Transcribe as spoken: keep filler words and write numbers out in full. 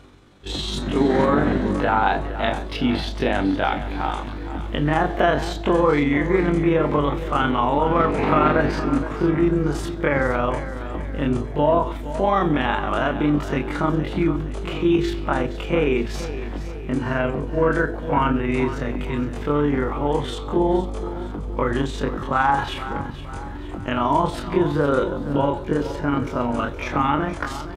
store dot f t stem dot com. And at that store, you're going to be able to find all of our products, including the Sparrow, in bulk format. That means they come to you case by case and have order quantities that can fill your whole school or just a classroom. And it also gives a bulk discounts on electronics